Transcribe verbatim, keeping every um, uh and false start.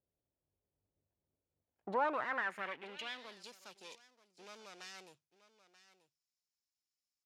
Bolu ana fara ɗum jangol jiffake nonno nane.